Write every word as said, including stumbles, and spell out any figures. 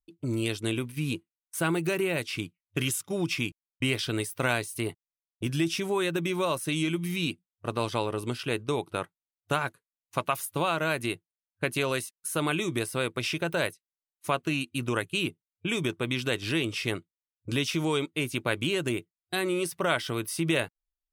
нежной любви, самой горячей, трескучей, бешеной страсти. «И для чего я добивался ее любви?» продолжал размышлять доктор. «Так, фатовства ради. Хотелось самолюбие свое пощекотать. Фаты и дураки любят побеждать женщин. Для чего им эти победы, они не спрашивают себя.